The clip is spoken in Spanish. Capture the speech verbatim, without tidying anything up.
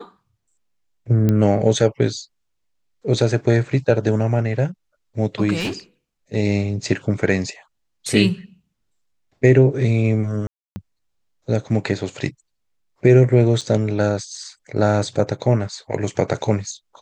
No, o sea, pues, o sea, se puede fritar de una manera, como tú Ok. dices, en circunferencia, ¿sí? Sí. Pero, em, o sea, como quesos fritos. Pero luego están las, las pataconas o los patacones.